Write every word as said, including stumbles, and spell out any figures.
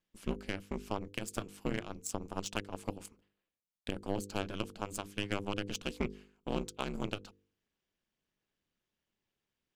Flughäfen von gestern früh an zum Warnstreik aufgerufen. Der Großteil der Lufthansa-Flieger wurde gestrichen und hundert